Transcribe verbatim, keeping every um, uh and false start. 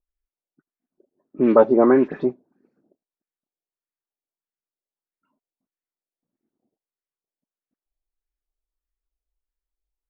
Básicamente, sí.